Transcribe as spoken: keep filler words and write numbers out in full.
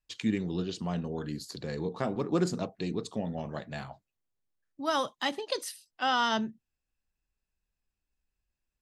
persecuting religious minorities today? What kind of, what, what is an update? What's going on right now? Well, I think it's, um,